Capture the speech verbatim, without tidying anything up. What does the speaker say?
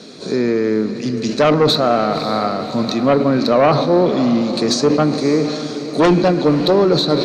eh, invitarlos a, a continuar con el trabajo y que sepan que cuentan con todos los